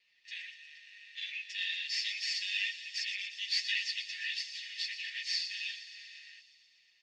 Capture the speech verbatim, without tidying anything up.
since uh, it's in the States with the rest, you said you it's uh,